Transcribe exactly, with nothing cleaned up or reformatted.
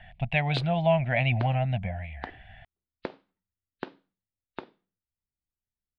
but there was no longer anyone on the barrier.